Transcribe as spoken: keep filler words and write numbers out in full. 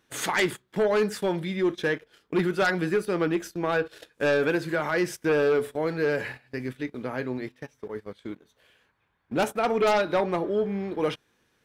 Five Points vom Videocheck. Und ich würde sagen, wir sehen uns beim nächsten Mal, äh, wenn es wieder heißt, äh, Freunde der gepflegten Unterhaltung, ich teste euch was Schönes. Lasst ein Abo da, Daumen nach oben oder